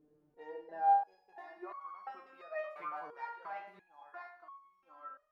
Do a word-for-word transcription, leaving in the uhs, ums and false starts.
And uh, if your product could be a right fit for that company or that company or